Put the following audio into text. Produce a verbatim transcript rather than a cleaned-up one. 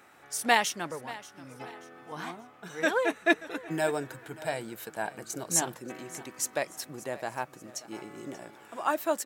Smash number one. Smash number one. What? Really? No one could prepare you for that. It's not no. something that you could expect would ever happen to you, you know. I felt